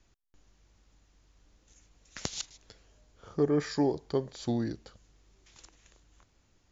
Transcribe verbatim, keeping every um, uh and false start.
хорошо танцует